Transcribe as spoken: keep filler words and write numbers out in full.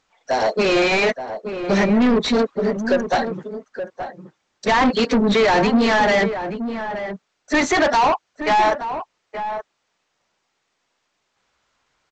घर में उछल कूद करता करता यार, ये तो मुझे याद ही नहीं आ रहा है, याद ही नहीं आ रहा है। फिर से बताओ क्या?